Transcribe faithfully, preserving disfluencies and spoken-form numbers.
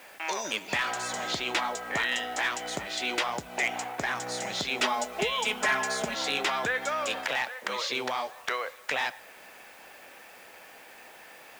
It bounce when she walk, bounce when she walk, bounce when she walk, it bounce when she walk, it clap when she walk, clap.